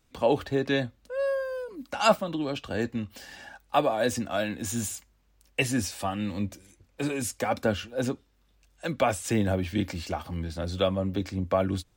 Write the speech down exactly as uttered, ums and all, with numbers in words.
braucht hätte, äh, darf man drüber streiten. Aber alles in allem, es ist, es ist Fun und also es gab da, also ein paar Szenen habe ich wirklich lachen müssen. Also da waren wirklich ein paar lustige